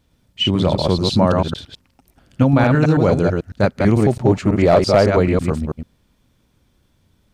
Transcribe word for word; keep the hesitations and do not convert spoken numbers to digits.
She was also the smartest. No matter the weather, that beautiful pooch would be outside waiting for me.